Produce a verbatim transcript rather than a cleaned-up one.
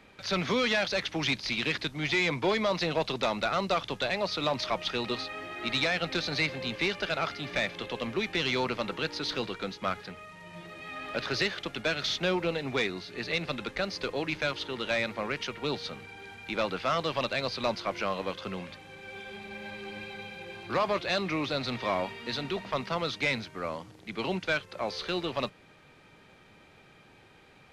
Met zijn voorjaarsexpositie richt het museum Boijmans in Rotterdam de aandacht op de Engelse landschapsschilders die de jaren tussen zeventien veertig en achttien vijftig tot een bloeiperiode van de Britse schilderkunst maakten. Het gezicht op de berg Snowdon in Wales is een van de bekendste olieverfschilderijen van Richard Wilson, die wel de vader van het Engelse landschapsgenre wordt genoemd. Robert Andrews en zijn vrouw is een doek van Thomas Gainsborough, die beroemd werd als schilder van het